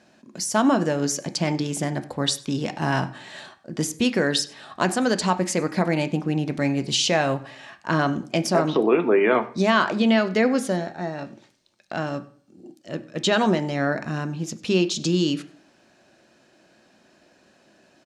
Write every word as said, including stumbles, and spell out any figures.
some of those attendees and, of course, the uh, the speakers on some of the topics they were covering, I think we need to bring to the show. Um, and so Absolutely, I'm, yeah. Yeah, you know, there was a, a, a, a gentleman there. Um, he's a P H D